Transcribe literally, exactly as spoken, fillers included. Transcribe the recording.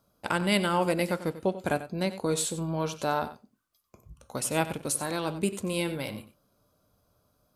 a ne na ove nekakve popratne koje su možda, koje sam ja pretpostavljala, bitnije meni.